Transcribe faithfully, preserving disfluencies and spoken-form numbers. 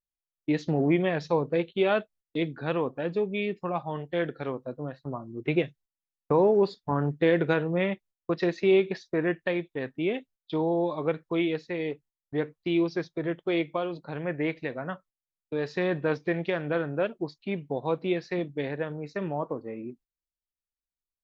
इस मूवी में ऐसा होता है कि यार एक घर होता है जो कि थोड़ा हॉन्टेड घर होता है, तुम ऐसे मान लो, ठीक है। तो उस हॉन्टेड घर में कुछ ऐसी एक स्पिरिट टाइप रहती है, जो अगर कोई ऐसे व्यक्ति उस स्पिरिट को एक बार उस घर में देख लेगा ना, तो ऐसे दस दिन के अंदर अंदर उसकी बहुत ही ऐसे बेरहमी से मौत हो जाएगी।